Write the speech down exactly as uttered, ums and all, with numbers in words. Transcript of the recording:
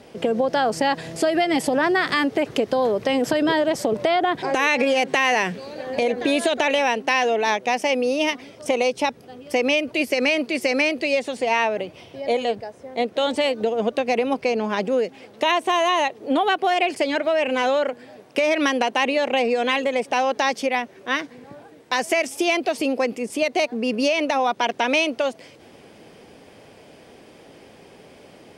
Que he votado, o sea, soy venezolana antes que todo, soy madre soltera. Está agrietada, el piso está levantado, la casa de mi hija se le echa cemento y cemento y cemento y eso se abre. El, entonces nosotros queremos que nos ayude. Casa dada, no va a poder el señor gobernador, que es el mandatario regional del estado Táchira, ¿ah? hacer ciento cincuenta y siete viviendas o apartamentos